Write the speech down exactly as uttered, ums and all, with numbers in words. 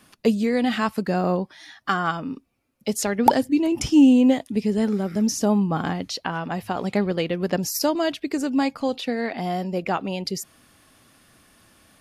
a year and a half ago. Um, it started with S B nineteen because I love them so much. Um, I felt like I related with them so much because of my culture, and they got me into